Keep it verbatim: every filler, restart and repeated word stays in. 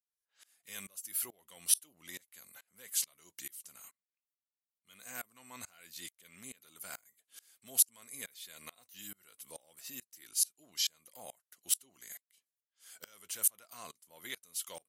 Endast i fråga om storleken växlade uppgifterna. Men även om man här gick en medelväg måste man erkänna att djuret var av hittills okänd art och storlek. Överträffade allt vad vetenskap